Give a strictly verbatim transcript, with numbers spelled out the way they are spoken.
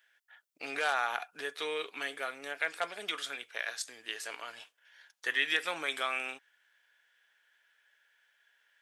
Enggak, dia tuh megangnya kan kami kan jurusan I P S nih di S M A nih. Jadi dia tuh megang